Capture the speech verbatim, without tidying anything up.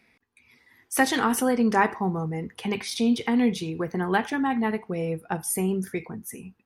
Such an oscillating dipole moment can exchange energy with an electromagnetic wave of same frequency.